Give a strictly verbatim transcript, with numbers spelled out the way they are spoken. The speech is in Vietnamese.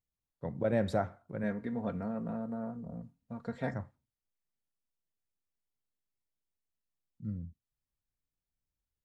Còn bên em sao, bên em cái mô hình nó nó nó nó, nó có khác không? Ừ.